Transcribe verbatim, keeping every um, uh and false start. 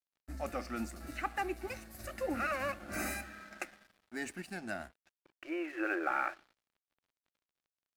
Otto Schlünzel. Ich habe damit nichts zu tun. Hallo? Wer spricht denn da? Gisela.